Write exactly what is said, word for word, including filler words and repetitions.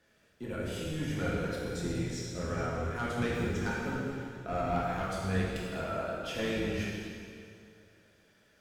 you know, a huge amount of expertise around how to make things happen, uh, how to make uh, change